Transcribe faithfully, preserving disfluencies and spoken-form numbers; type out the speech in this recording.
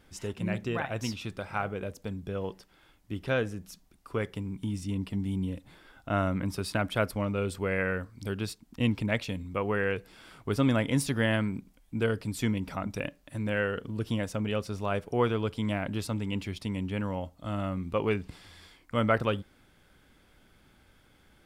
stay connected. Right. I think it's just a habit that's been built because it's quick and easy and convenient. Um, and so Snapchat's one of those where they're just in connection, but where with something like Instagram, they're consuming content and they're looking at somebody else's life, or they're looking at just something interesting in general. Um, but with going back to like